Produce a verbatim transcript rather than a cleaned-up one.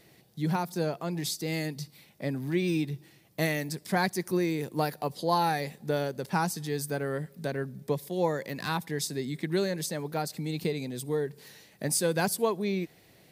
you have to understand and read and practically like apply the, the passages that are that are before and after so that you could really understand what God's communicating in his word. And so that's what we